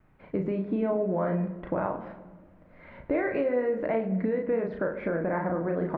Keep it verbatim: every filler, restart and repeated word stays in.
Ezekiel one twelve. There is a good bit of scripture that I have a really